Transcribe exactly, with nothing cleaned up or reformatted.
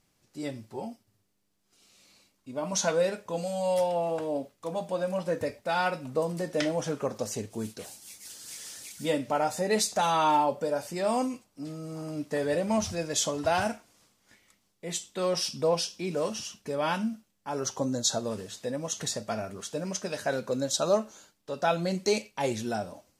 tiempo y vamos a ver cómo, cómo podemos detectar dónde tenemos el cortocircuito. Bien, para hacer esta operación mmm, deberemos de desoldar estos dos hilos que van a los condensadores. Tenemos que separarlos. Tenemos que dejar el condensador totalmente aislado,